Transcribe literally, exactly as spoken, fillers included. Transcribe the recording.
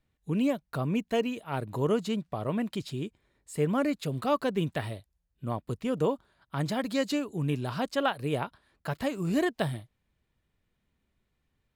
ᱩᱱᱤᱭᱟᱜ ᱠᱟᱹᱢᱤᱛᱟᱹᱨᱤ ᱟᱨ ᱜᱚᱨᱚᱡ ᱤᱧ ᱯᱟᱨᱚᱢᱮᱱ ᱠᱤᱪᱷᱤ ᱥᱮᱨᱢᱟ ᱨᱮᱭ ᱪᱚᱢᱠᱟᱣ ᱟᱠᱟᱫᱤᱧ ᱛᱟᱦᱮᱸ ᱾ ᱱᱚᱶᱟ ᱯᱟᱹᱛᱭᱟᱹᱣ ᱫᱚ ᱟᱸᱡᱷᱟᱴ ᱜᱮᱭᱟ ᱡᱮ ᱩᱱᱤ ᱞᱟᱦᱟ ᱪᱟᱞᱟᱜ ᱨᱮᱭᱟᱜ ᱠᱟᱛᱷᱟᱭ ᱩᱭᱦᱟᱹᱨᱮᱫ ᱛᱟᱦᱮᱸ ᱾